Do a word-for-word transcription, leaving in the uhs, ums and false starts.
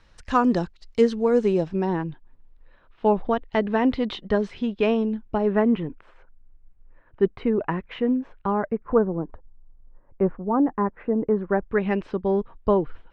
conduct is worthy of man, for what advantage does he gain by vengeance? The two actions are equivalent. If one action is reprehensible, both